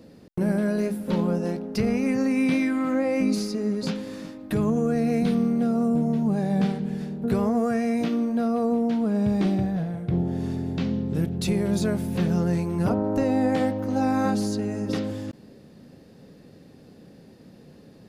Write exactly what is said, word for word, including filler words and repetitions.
Early for the daily races, going nowhere, going nowhere. Their tears are filling up their glasses.